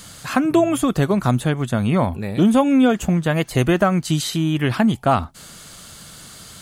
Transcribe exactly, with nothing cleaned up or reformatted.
한동수 대검 감찰부장이요. 네. 윤석열 총장의 재배당 지시를 하니까